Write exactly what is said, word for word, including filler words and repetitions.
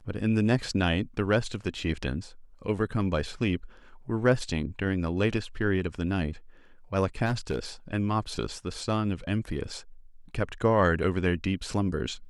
But in the next night, the rest of the chieftains, overcome by sleep, were resting during the latest period of the night, while Acastus and Mopsus, the son of Amphius, kept guard over their deep slumbers.